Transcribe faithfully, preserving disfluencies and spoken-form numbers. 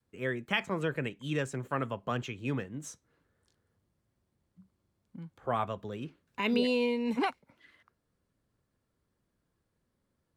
area. Taxxons aren't going to eat us in front of a bunch of humans. Probably. I mean...